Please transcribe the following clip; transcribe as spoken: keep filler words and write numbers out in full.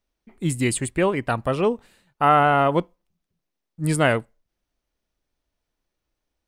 и здесь успел, и там пожил. А вот, не знаю,